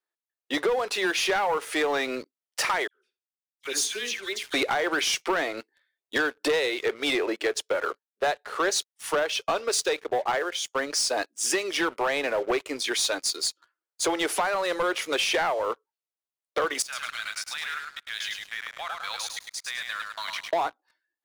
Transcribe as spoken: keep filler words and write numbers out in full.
You go into your shower feeling tired, but as soon as you reach the Irish Spring, your day immediately gets better. That crisp, fresh, unmistakable Irish Spring scent zings your brain and awakens your senses. So when you finally emerge from the shower, thirty-seven minutes later, because you pay the water bill, so you can stay in there as long as you want,